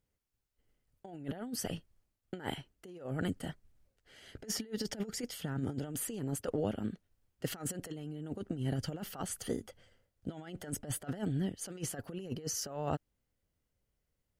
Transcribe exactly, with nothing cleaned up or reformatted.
Ångrar hon sig? Nej, det gör hon inte. Beslutet har vuxit fram under de senaste åren. Det fanns inte längre något mer att hålla fast vid. De var inte ens bästa vänner, som vissa kollegor sa.